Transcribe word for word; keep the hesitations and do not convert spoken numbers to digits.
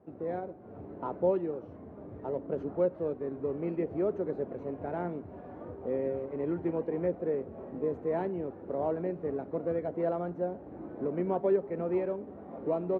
plantear apoyos a los presupuestos del dos mil dieciocho que se presentarán eh, en el último trimestre de este año, probablemente en las Cortes de Castilla-La Mancha, los mismos apoyos que no dieron cuando